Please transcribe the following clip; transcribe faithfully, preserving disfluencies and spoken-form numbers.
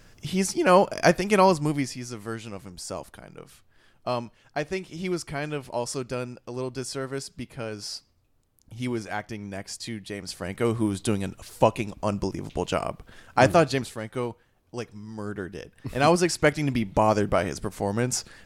he's, you know, I think in all his movies, he's a version of himself, kind of. Um, I think he was kind of also done a little disservice because he was acting next to James Franco, who was doing a fucking unbelievable job. Mm. I thought James Franco like murdered it, and I was expecting to be bothered by his performance,